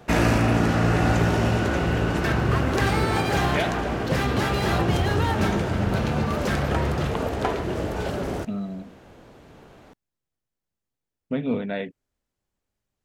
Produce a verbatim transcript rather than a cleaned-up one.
Ừ. Mấy người này